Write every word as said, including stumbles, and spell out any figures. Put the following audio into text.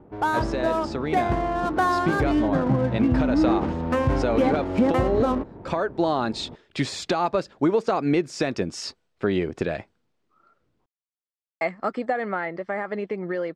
have said, Serena, speak up more and cut us off. So you have full carte blanche to stop us. We will stop mid-sentence for you today. Okay, I'll keep that in mind. If I have anything really